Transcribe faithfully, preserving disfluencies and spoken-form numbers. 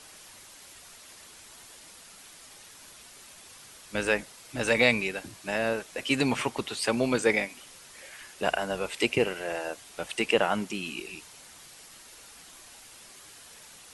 مزاج مزاجنجي ده ده اكيد المفروض كنتوا تسموه مزاجنجي. لا انا بفتكر، بفتكر عندي